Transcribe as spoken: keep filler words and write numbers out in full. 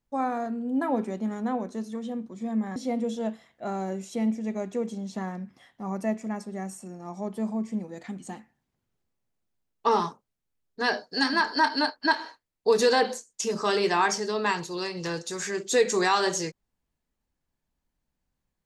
哇，那我决定了，那我这次就先不去嘛，先就是呃，先去这个旧金山，然后再去拉斯维加斯，然后最后去纽约看比赛。哦，那那那那那那，我觉得挺合理的，而且都满足了你的就是最主要的几